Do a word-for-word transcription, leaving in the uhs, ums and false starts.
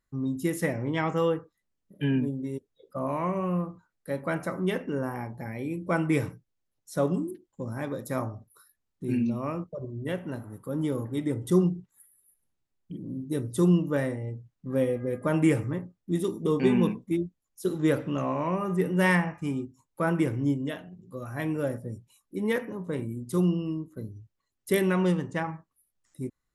mình chia sẻ với nhau thôi. Ừ. Mình thì có cái quan trọng nhất là cái quan điểm sống của hai vợ chồng, thì Ừ. nó cần nhất là phải có nhiều cái điểm chung, điểm chung về về về quan điểm ấy. Ví dụ đối Ừ. với một cái sự việc nó diễn ra thì quan điểm nhìn nhận của hai người phải ít nhất nó phải chung, phải trên năm mươi phần trăm.